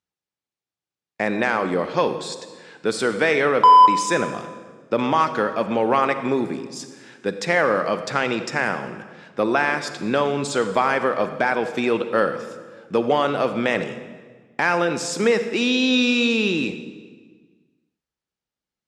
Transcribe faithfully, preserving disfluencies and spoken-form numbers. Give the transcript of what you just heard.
And now your host, the surveyor of cinema, the mocker of moronic movies, the terror of tiny town, the last known survivor of Battlefield Earth, the one of many, Alan Smithy!